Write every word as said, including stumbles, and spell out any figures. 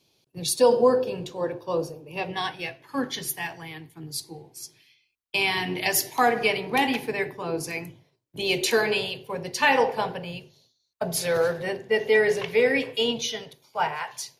They're still working toward a closing. They have not yet purchased that land from the schools. And as part of getting ready for their closing, the attorney for the title company observed that, that there is a very ancient plat